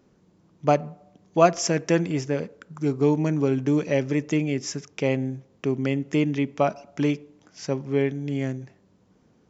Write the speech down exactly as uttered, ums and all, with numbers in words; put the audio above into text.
but what's certain is that the Government will do everything its can to maintain Republic